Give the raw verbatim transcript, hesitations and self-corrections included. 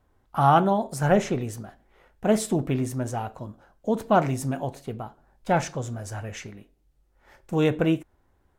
Áno, zhrešili sme. Prestúpili sme zákon. Odpadli sme od teba. Ťažko sme zhrešili. Tvoje príkazy